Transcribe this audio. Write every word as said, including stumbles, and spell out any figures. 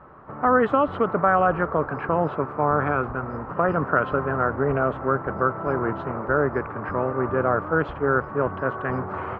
Our results with the biological control so far has been quite impressive. In our greenhouse work at Berkeley, we've seen very good control. We did our first year of field testing